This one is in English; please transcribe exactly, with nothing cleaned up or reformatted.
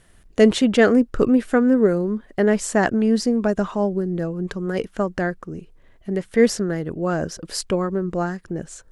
Then she gently put me from the room, and I sat musing by the hall window until night fell darkly, and a fearsome night it was, of storm and blackness.